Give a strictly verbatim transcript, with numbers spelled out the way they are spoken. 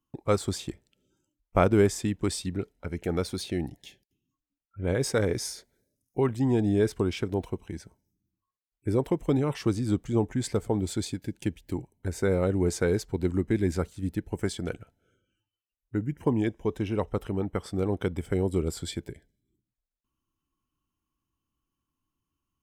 Associé. Pas de S C I possible avec un associé unique. La S A S, Holding L I S pour les chefs d'entreprise. Les entrepreneurs choisissent de plus en plus la forme de société de capitaux, S A R L ou S A S, pour développer les activités professionnelles. Le but premier est de protéger leur patrimoine personnel en cas de défaillance de la société.